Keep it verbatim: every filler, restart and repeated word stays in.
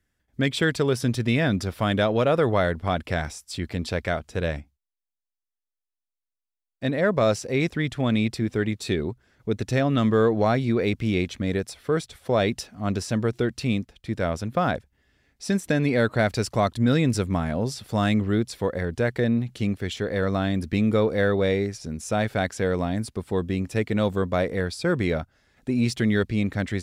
Make sure to listen to the end to find out what other Wired podcasts you can check out today. An Airbus A three twenty dash two thirty-two with the tail number Y U A P H made its first flight on December thirteenth, two thousand five. Since then, the aircraft has clocked millions of miles, flying routes for Air Deccan, Kingfisher Airlines, Bingo Airways, and Syfax Airlines before being taken over by Air Serbia, the Eastern European country's